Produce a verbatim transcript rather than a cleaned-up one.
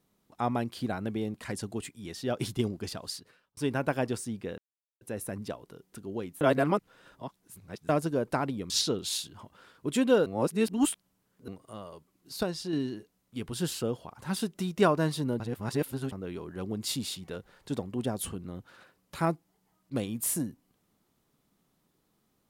阿曼 Kila 那边开车过去也是要 一点五个小时，所以它大概就是一个在三角的这个位置。来，那么哦，来到这个大利有设施哈，我觉得我呃算是也不是奢华，它是低调，但是呢，而且而且非常的有人文气息的这种度假村呢，它每一次